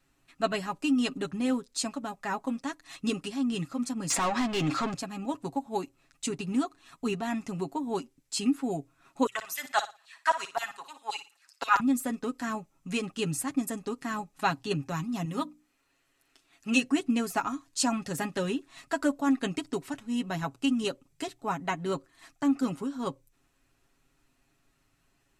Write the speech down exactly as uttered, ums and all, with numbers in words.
Và bài học kinh nghiệm được nêu trong các báo cáo công tác nhiệm kỳ hai nghìn không trăm mười sáu đến hai nghìn không trăm hai mươi mốt của Quốc hội, Chủ tịch nước, Ủy ban Thường vụ Quốc hội, Chính phủ, Hội đồng Dân tộc, các ủy ban của Quốc hội, Tòa án Nhân dân tối cao, Viện Kiểm sát Nhân dân tối cao và Kiểm toán Nhà nước. Nghị quyết nêu rõ trong thời gian tới, các cơ quan cần tiếp tục phát huy bài học kinh nghiệm, kết quả đạt được, tăng cường phối hợp